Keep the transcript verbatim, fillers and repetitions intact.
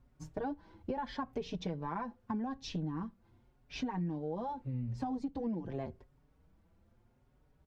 Era șapte și ceva, am luat cina și la nouă mm. s-a auzit un urlet.